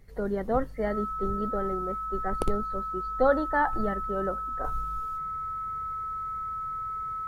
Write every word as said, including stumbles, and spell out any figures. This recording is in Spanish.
historiador se ha distinguido en la investigación sociohistórica y arqueológica.